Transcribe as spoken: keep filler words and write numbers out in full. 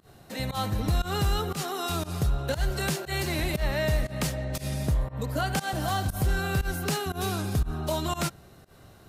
Aklımı döndüm deliye, bu kadar haksızlık olur.